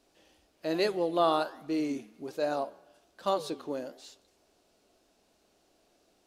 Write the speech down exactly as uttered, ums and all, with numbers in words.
and it will not be without consequence.